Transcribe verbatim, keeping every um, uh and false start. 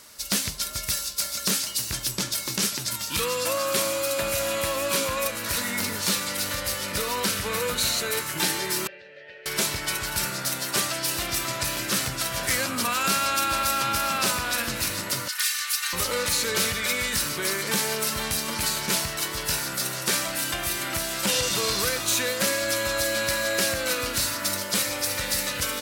Lord, please don't forsake me. In my Mercedes-Benz, all the riches